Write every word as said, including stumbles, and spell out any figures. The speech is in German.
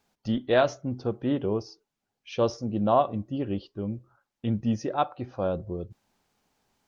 Die ersten Torpedos schossen genau in die Richtung, in die sie abgefeuert wurden.